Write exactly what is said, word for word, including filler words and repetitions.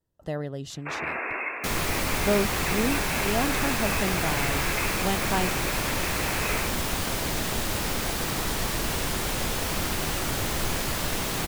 their relationship. Both Ruth and her husband Guy went by